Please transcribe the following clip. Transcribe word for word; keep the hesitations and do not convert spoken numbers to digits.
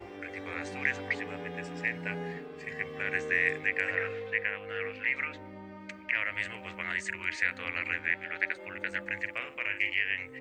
el tipo de Asturias, aproximadamente sesenta ejemplares de, de, cada, de cada uno de los libros, que ahora mismo pues van a distribuirse a toda la red de bibliotecas públicas del Principado para que lleguen